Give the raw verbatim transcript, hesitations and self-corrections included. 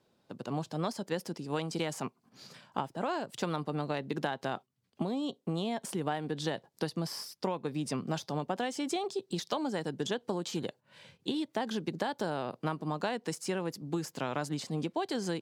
потому что оно соответствует его интересам. А второе, в чем нам помогает Big Data, мы не сливаем бюджет. То есть мы строго видим, на что мы потратили деньги и что мы за этот бюджет получили. И также Big Data нам помогает тестировать быстро различные гипотезы